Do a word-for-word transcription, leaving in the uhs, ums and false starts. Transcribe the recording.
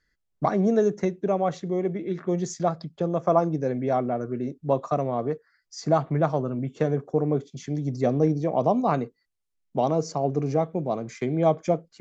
Ben yine de tedbir amaçlı böyle bir ilk önce silah dükkanına falan giderim bir yerlerde böyle bakarım abi. Silah milah alırım bir kendimi korumak için. Şimdi gideceğim yanına gideceğim. Adam da hani bana saldıracak mı? Bana bir şey mi yapacak?